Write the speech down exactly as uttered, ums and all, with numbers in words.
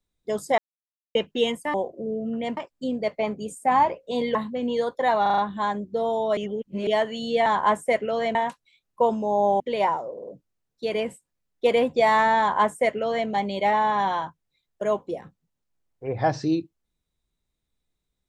O sea, que piensa un independizar en lo que has venido trabajando día a día, hacerlo de más como empleado. ¿Quieres, quieres ya hacerlo de manera propia? Es así.